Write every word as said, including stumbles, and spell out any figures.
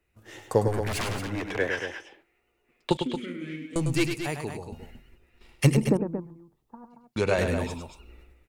Kom op een manier terecht. Tot tot tot een dik eikelboom. En ik ben de rijden nog.